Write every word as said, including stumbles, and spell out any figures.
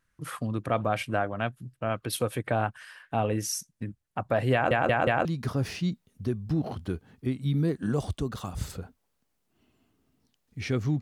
do fundo para baixo d'água, né? Para a pessoa ficar ali s- aperreada. Calligraphie des bourdes et y met l'orthographe. J'avoue